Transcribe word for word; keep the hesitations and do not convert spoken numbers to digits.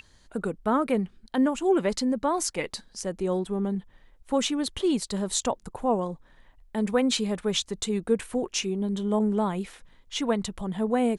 "A good bargain, and not all of it in the basket," said the old woman, for she was pleased to have stopped the quarrel, and when she had wished the two good fortune and a long life, she went upon her way again.